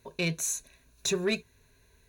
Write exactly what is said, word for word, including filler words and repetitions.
It's to re-